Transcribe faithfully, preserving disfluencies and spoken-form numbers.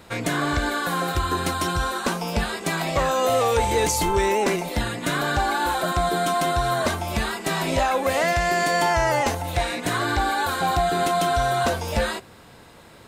Oh yes we Yahweh